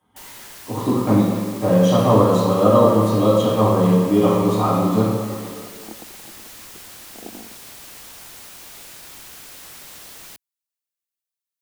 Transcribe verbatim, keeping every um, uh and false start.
أختك كانت شافها وهي صغيرة، وفي نفس الوقت شافها وهي كبيرة خلاص عجوزة.